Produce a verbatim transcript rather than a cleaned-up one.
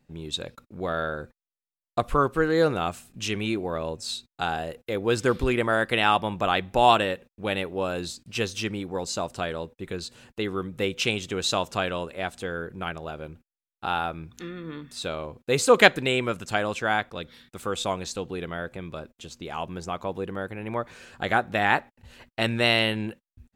music were, appropriately enough, Jimmy Eat World's. Uh, it was their Bleed American album, but I bought it when it was just Jimmy Eat World self-titled because they re- they changed it to a self-titled after nine eleven. Um, mm-hmm. So they still kept the name of the title track. Like the first song is still Bleed American, but just the album is not called Bleed American anymore. I got that. And then